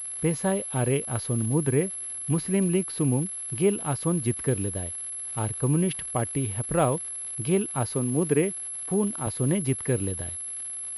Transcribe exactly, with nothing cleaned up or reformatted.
ᱯᱮᱥᱟᱭ ᱟᱨᱮ ᱟᱥᱚᱱ ᱢᱩᱫᱽᱨᱮ ᱢᱩᱥᱞᱤᱢ ᱞᱤᱜᱽ ᱥᱩᱢᱩᱝ ᱜᱮᱞ ᱟᱥᱚᱱ ᱡᱤᱛᱠᱟᱹᱨ ᱞᱮᱫᱟᱭ ᱟᱨ ᱠᱚᱢᱤᱭᱩᱱᱤᱥᱴ ᱯᱟᱨᱴᱤ ᱦᱮᱯᱨᱟᱣ ᱜᱮᱞ ᱟᱥᱚᱱ ᱢᱩᱫᱽᱨᱮ ᱯᱩᱱ ᱟᱥᱚᱱᱮ ᱡᱤᱛᱠᱟᱹᱨ ᱞᱮᱫᱟᱭ ᱾